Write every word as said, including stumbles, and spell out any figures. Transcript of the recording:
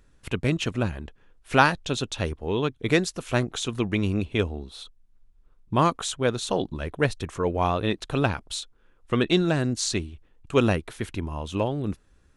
a bench of land, flat as a table against the flanks of the ringing hills, marks where the Salt Lake rested for a while in its collapse from an inland sea to a lake fifty miles long and